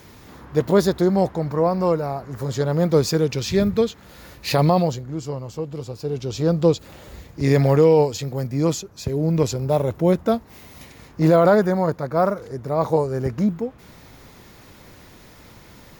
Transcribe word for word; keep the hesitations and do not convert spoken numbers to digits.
Después estuvimos comprobando la, el funcionamiento del cero ochocientos, llamamos incluso nosotros al cero ochocientos y demoró cincuenta y dos segundos en dar respuesta. Y la verdad que tenemos que destacar el trabajo del equipo.